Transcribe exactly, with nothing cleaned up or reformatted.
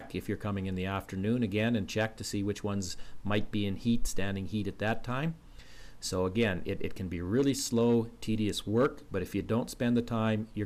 if you're coming in the afternoon again and check to see which ones might be in heat, standing heat at that time. So again, it, it can be really slow, tedious work, but if you don't spend the time, you're